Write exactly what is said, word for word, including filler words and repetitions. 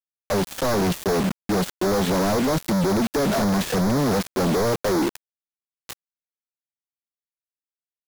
El sòlice i els colors de l'aigua simbolitzen el naixement i l'esplendor del país.